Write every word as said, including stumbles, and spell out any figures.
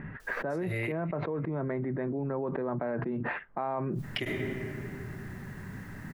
¿Sabes sí. qué me pasó últimamente? Y tengo un nuevo tema para ti. Um, ¿Qué?